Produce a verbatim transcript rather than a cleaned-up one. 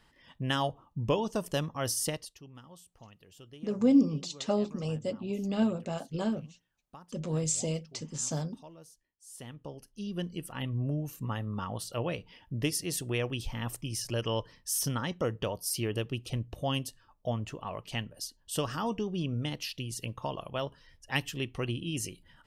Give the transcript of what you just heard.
Now, both of them are set to mouse pointers. So they the wind told me that you know about love, the boy said to the sun. Sampled even if I move my mouse away. This is where we have these little sniper dots here that we can point onto our canvas. So how do we match these in color? Well, it's actually pretty easy.